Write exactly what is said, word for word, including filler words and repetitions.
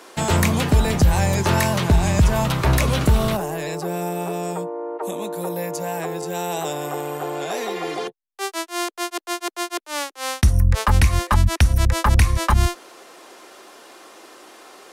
हमको ले जाए जा आए जा हमको आए जा हमको ले जाए जा